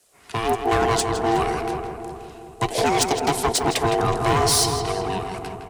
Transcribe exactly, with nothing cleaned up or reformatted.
Five wireless was read. But here's the difference between us and read.